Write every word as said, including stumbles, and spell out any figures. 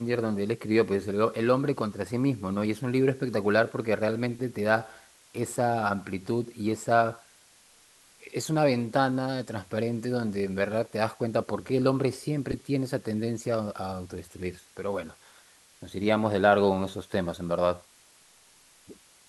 donde él escribió, pues, el, el hombre contra sí mismo, ¿no? Y es un libro espectacular porque realmente te da esa amplitud y esa es una ventana transparente donde en verdad te das cuenta por qué el hombre siempre tiene esa tendencia a, a autodestruirse. Pero bueno, nos iríamos de largo con esos temas, en verdad.